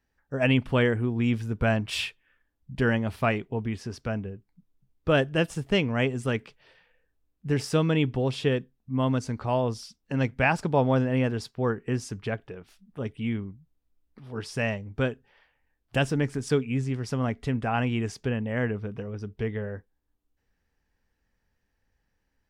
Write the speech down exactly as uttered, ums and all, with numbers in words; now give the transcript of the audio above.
or any player who leaves the bench during a fight will be suspended. But that's the thing, right? Is like, there's so many bullshit moments and calls, and like basketball more than any other sport is subjective, like you were saying, but that's what makes it so easy for someone like Tim Donaghy to spin a narrative that there was a bigger